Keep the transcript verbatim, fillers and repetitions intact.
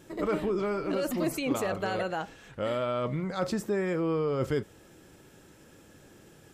Răspuns, răspuns sincer, clar, da, da, da. Uh, aceste uh, fete